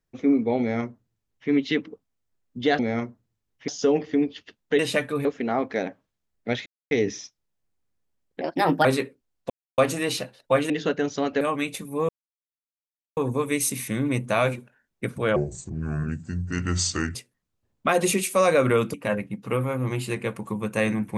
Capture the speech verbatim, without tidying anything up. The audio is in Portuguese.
Um filme bom mesmo. Filme tipo, de ação mesmo. Ação, filme tipo, pra deixar que eu ri no final, cara. Eu acho que é esse. Não, pode, pode deixar. Pode dar sua atenção até eu realmente vou, vou ver esse filme e tal. Que, pô, é um filme muito interessante. Mas deixa eu te falar, Gabriel, eu tô cara aqui. Provavelmente daqui a pouco eu vou estar indo pra um